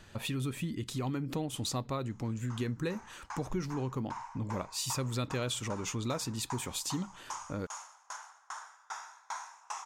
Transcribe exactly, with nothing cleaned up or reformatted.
philosophie et qui en même temps sont sympas du point de vue gameplay, pour que je vous le recommande. Donc voilà, si ça vous intéresse ce genre de choses là, c'est dispo sur Steam. Euh,